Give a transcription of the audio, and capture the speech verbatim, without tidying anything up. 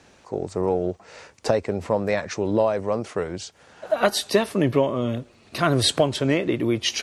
Calls are all taken from the actual live run-throughs. That's definitely brought a kind of a spontaneity to each